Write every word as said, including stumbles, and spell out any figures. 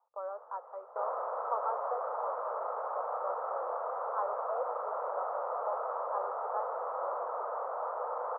ওপৰত আধাৰিত সমাজবাদী অৰ্থনীতিৰ ক্ষেত্ৰত আৰু এক যুগ নিৰপেক্ষ আৰু বিবাদহীন হৈ উঠিছিল।